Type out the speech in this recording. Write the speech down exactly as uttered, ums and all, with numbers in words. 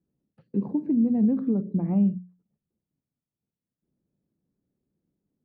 الخوف إننا نغلط معاه.